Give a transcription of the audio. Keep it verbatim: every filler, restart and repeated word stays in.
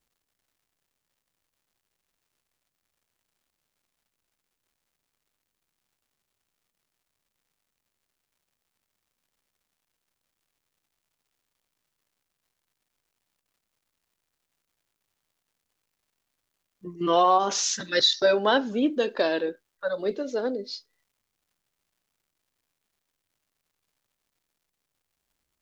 Nossa, mas foi uma vida, cara. Foram muitos anos.